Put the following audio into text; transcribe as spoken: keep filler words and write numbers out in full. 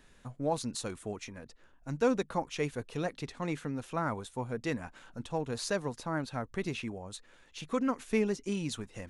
wasn't so fortunate, and though the cockchafer collected honey from the flowers for her dinner and told her several times how pretty she was, she could not feel at ease with him.